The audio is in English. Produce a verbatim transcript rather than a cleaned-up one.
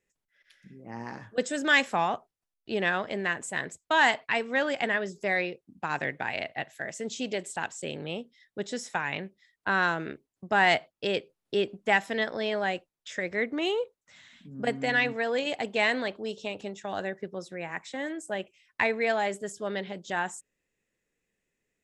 Yeah. Which was my fault, you know, in that sense. But I really, and I was very bothered by it at first. And she did stop seeing me, which is fine. Um, but it, it definitely like triggered me. Mm. But then I really, again, like we can't control other people's reactions. Like I realized this woman had just